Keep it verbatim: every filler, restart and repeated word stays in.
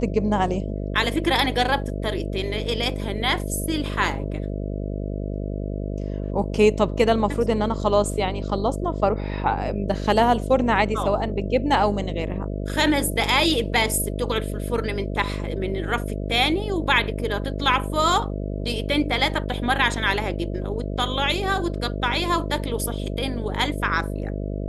الجبنة عليها. على فكرة أنا جربت الطريقتين لقيتها نفس الحاجة. اوكي، طب كده المفروض ان انا خلاص يعني خلصنا، فاروح مدخلاها الفرن عادي اه سواء بالجبنة او من غيرها. خمس دقايق بس بتقعد في الفرن من تحت من الرف التاني، وبعد كده تطلع فوق دقيقتين ثلاثة بتحمر عشان عليها جبنة، وتطلعيها وتقطعيها وتاكلوا صحتين وألف عافية.